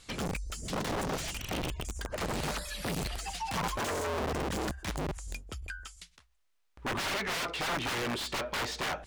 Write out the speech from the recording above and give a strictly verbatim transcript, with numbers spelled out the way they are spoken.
We're going to figure out Ken James step by step.